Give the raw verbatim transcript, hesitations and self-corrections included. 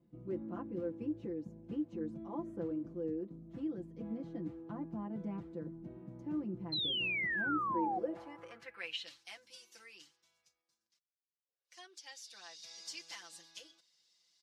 With popular features, features also include keyless ignition, iPod adapter, towing package, hands-free Bluetooth integration, M P three. Come test drive the two thousand eight